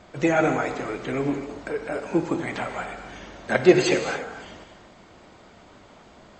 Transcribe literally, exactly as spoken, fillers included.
အတင်းအားမှာကျွန်တော်ကျွန်တော်အခုဖွင့်ခိုင်းထားပါတယ်ဒါတစ်တစ်ချက်ပါ